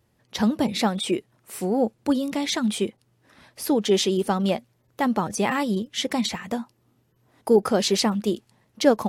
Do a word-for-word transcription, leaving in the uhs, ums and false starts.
成本上去，服务不应该上去。素质是一方面，但保洁阿姨是干啥的？顾客是上帝，这恐